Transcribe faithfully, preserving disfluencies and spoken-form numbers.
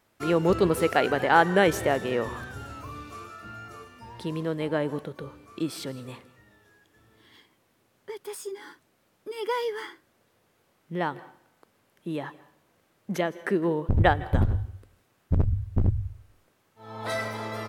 身を元の世界まで案内してあげよう。君の願い事と一緒にね。私の願いはラン、いやジャック・オー・ランタン。